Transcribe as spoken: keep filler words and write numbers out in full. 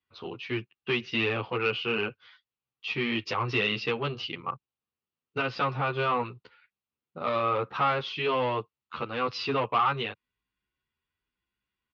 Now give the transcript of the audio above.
组去对接或者是去讲解一些问题嘛。那像他这样，呃，他需要可能要七到八年。